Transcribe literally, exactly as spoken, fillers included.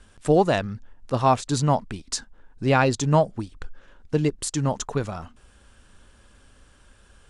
For them the heart does not beat, the eyes do not weep, the lips do not quiver.